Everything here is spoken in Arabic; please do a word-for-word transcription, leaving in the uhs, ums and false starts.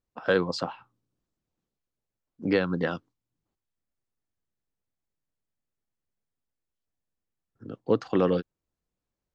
ايوه صح. جامد يا عم. ادخل يا ريس.